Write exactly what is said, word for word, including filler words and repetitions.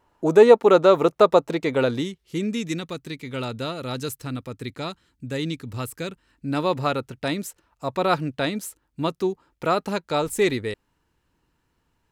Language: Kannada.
ಉದಯಪುರದ ವೃತ್ತಪತ್ರಿಕೆಗಳಲ್ಲಿ ಹಿಂದಿ ದಿನಪತ್ರಿಕೆಗಳಾದ ರಾಜಸ್ಥಾನ ಪತ್ರಿಕಾ, ದೈನಿಕ್ ಭಾಸ್ಕರ್, ನವಭಾರತ್ ಟೈಮ್ಸ್, ಅಪರಾಹ್ನ್ ಟೈಮ್ಸ್ ಮತ್ತು ಪ್ರಾತಃಕಾಲ್ ಸೇರಿವೆ.